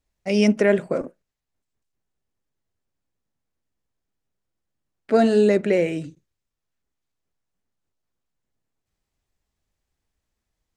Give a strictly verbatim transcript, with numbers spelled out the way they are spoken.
Ahí entré al juego. Ponle play.